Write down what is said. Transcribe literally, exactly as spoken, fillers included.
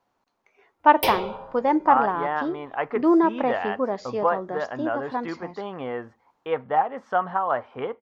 Per tant, podem parlar uh, yeah, aquí I mean, d'una prefiguració that, del destí de Francesc.